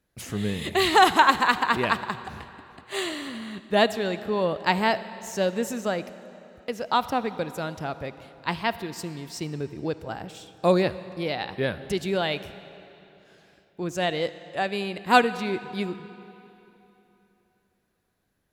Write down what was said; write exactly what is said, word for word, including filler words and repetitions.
for me. Yeah. That's really cool. I have, so this is like, it's off topic, but it's on topic. I have to assume you've seen the movie Whiplash. Oh, yeah. Yeah. Yeah. Did you like, was that it? I mean, how did you, you,